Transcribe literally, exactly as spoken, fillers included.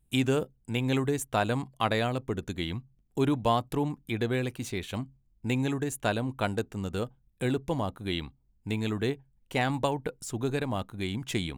ഇത് നിങ്ങളുടെ സ്ഥലം അടയാളപ്പെടുത്തുകയും ഒരു ബാത്ത്റൂം ഇടവേളയ്ക്ക് ശേഷം നിങ്ങളുടെ സ്ഥലം കണ്ടെത്തുന്നത് എളുപ്പമാക്കുകയും നിങ്ങളുടെ ക്യാമ്പൗട്ട് സുഖകരമാക്കുകയും ചെയ്യും.